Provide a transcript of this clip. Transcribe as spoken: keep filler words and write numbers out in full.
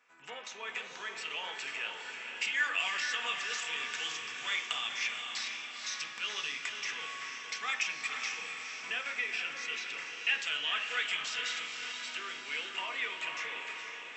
Volkswagen brings it all together. Here are some of this vehicle's great options: stability control, traction control, navigation system, anti-lock braking system, steering wheel audio control,